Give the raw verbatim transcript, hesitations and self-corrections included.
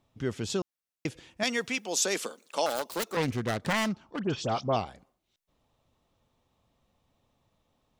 your facility safe and your people safer. Call click ranger dot com or just stop by.